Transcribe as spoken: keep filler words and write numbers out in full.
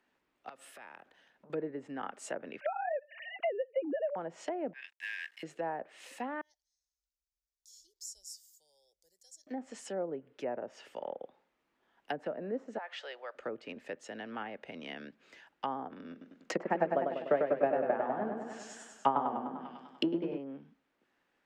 of fat, but it is not seventy-five. The thing that I want to say about that is that fat keeps us full, but it doesn't necessarily get us full. And so, and this is actually where protein fits in, in my opinion, um, to kind of like strike a better balance. Um, eating